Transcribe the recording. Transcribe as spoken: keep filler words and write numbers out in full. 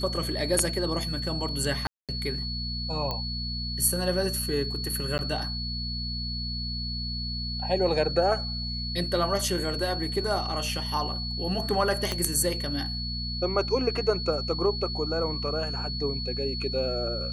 فتره في الاجازه كده بروح مكان برضو زي حالك كده. اه. السنه اللي فاتت في كنت في الغردقه. حلو الغردقه. انت لو ما رحتش الغردقه قبل كده ارشحها لك، وممكن اقول لك تحجز ازاي كمان. طب ما تقول لي كده انت تجربتك كلها لو انت رايح لحد وانت جاي كده